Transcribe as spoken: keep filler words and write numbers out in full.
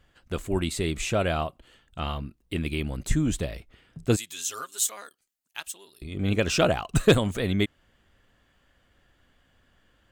the forty-save shutout um, in the game on Tuesday. Does he deserve the start? Absolutely. I mean, he got a shutout, and he made